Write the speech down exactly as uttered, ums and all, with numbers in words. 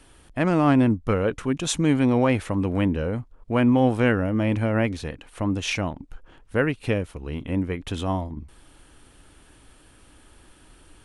Emmeline and Bert were just moving away from the window when Morlvera made her exit from the shop, very carefully in Victor's arm.